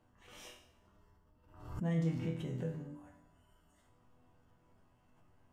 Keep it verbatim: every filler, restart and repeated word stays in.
nineteen fifty-seven.